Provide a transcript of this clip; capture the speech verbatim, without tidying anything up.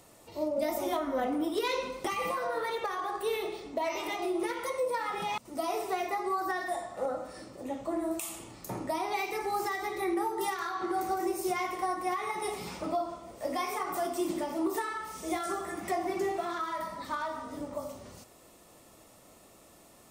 जैसे हम one million guys हम हमारे पापा के बर्थडे का डिनर करने जा रहे हैं। गाइस वैसे बहुत ज्यादा रखो ना गाइस वैसे बहुत ज्यादा ठंडा हो गया। आप लोग अपनी सेहत का ख्याल रखें। गाइस आपको एक चीज दिखाते हैं। मुसा कंधे में हाथ हाथ रुको